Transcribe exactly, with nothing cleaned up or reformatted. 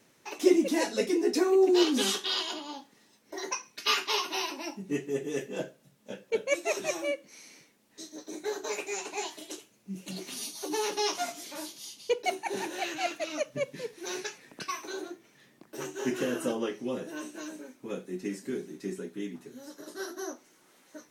Kitty cat licking the toes. The cat's all like, what? What? They taste good. They taste like baby toes.